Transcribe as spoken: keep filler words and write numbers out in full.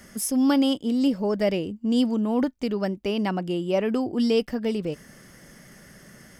ಸುಮ್ಮನೆ ಇಲ್ಲಿ ಹೋದರೆ ನೀವು ನೋಡುತ್ತಿರುವಂತೆ ನಮಗೆ ಎರಡೂ ಉಲ್ಲೇಖಗಳಿವೆ.